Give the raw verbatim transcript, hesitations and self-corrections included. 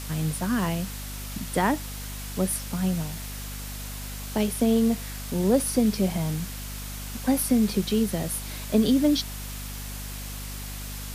mind's eye, death was final. By saying, listen to him, listen to Jesus, and even